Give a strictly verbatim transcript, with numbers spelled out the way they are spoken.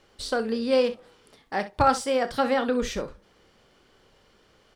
sanglier a passé à travers l'eau chaude.